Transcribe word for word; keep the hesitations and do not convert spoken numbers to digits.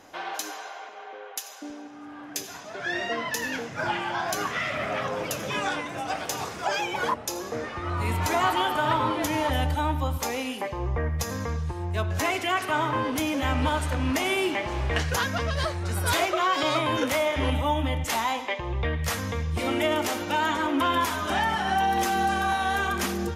These presents don't really come for free. Your paycheck don't mean that much to me. Just take my hand and hold me tight. You'll never buy my